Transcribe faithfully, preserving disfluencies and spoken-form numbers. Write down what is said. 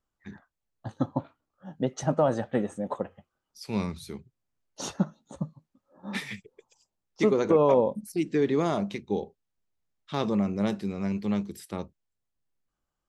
あのめっちゃ後味悪いですね、これ。そうなんですよ。ちょっと結構だから、ついたよりは結構ハードなんだなっていうのはなんとなく伝わっ